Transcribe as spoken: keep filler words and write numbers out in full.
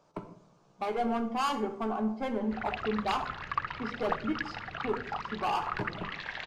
Bei der Montage von Antennen auf dem Dach ist der Blitzschutz zu beachten.